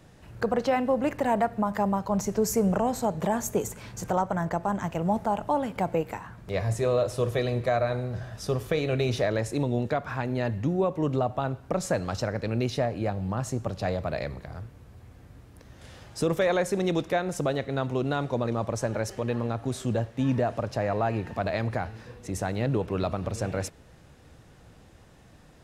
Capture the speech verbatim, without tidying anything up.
Kepercayaan publik terhadap Mahkamah Konstitusi merosot drastis setelah penangkapan Akil Mokhtar oleh K P K. Ya, hasil survei lingkaran Survei Indonesia L S I mengungkap hanya dua puluh delapan persen masyarakat Indonesia yang masih percaya pada M K. Survei L S I menyebutkan sebanyak enam puluh enam koma lima persen responden mengaku sudah tidak percaya lagi kepada M K. Sisanya dua puluh delapan persen responden